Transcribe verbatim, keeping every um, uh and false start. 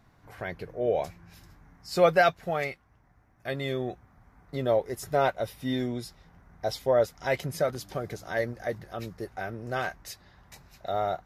crank it off. So at that point, I knew, you know, it's not a fuse as far as I can tell at this point, because I'm, I, I'm, I'm not, uh,